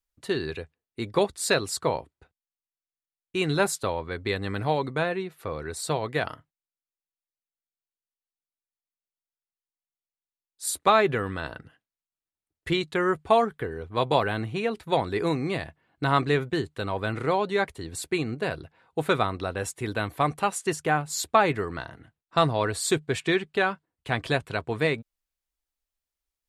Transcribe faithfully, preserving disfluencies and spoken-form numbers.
Tyr i gott sällskap. Inläst av Benjamin Hagberg för Saga. Spider-Man. Peter Parker var bara en helt vanlig unge när han blev biten av en radioaktiv spindel och förvandlades till den fantastiska Spider-Man. Han har superstyrka, kan klättra på vägg